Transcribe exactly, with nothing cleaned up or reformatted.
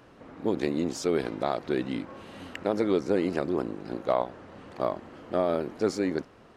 目前引起社会很大的对立，那这个这影响度很很高啊，那这是一个